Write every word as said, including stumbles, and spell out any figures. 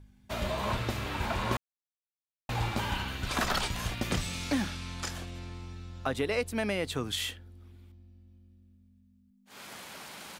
Acele etmemeye çalış.